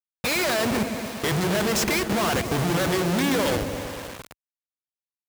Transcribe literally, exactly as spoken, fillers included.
And if you have a skate product, if you have a wheel,